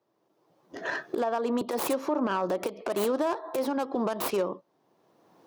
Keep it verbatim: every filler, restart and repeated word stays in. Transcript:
La delimitació formal d'aquest període és una convenció.